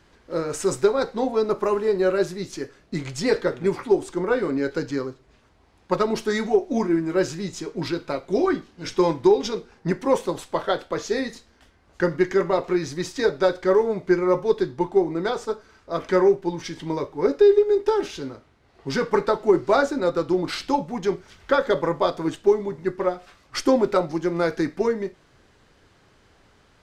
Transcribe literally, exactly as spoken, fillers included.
э, создавать новое направление развития. И где, как в Нюхтловском районе, это делать? Потому что его уровень развития уже такой, что он должен не просто вспахать, посеять, комбикорма произвести, отдать коровам, переработать быков на мясо, от коров получить молоко. Это элементарщина. Уже про такой базе надо думать, что будем, как обрабатывать пойму Днепра, что мы там будем на этой пойме.